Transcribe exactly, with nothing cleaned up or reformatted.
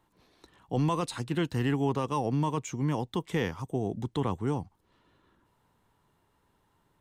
엄마가 자기를 데리고 오다가 엄마가 죽으면 어떻게 하고 묻더라고요.